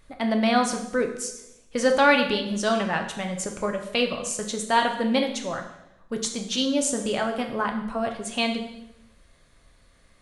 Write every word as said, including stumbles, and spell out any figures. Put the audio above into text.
and the males of brutes, his authority being his own avouchment in support of fables, such as that of the Minotaur, which the genius of the elegant Latin poet has handed